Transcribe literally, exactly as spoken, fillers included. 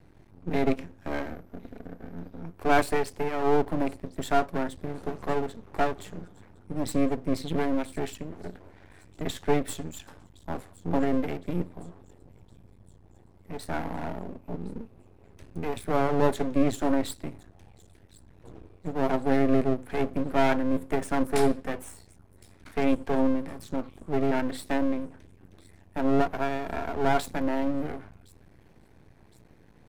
Vedic uh, classes, they are all connected to sattva and spiritual culture. You can see that this is very much descriptions of modern day people. There's, uh, um, there's uh, lots of dishonesty. People have very little faith in God, and if there's some faith, that's faith only, that's not really understanding. And uh, lust and anger.